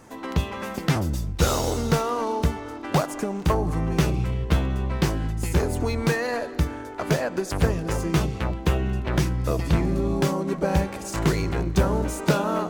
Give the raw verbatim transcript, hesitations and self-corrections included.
Don't know what's come over me. Since we met, I've had this fantasy of you on your back, screaming, don't stop.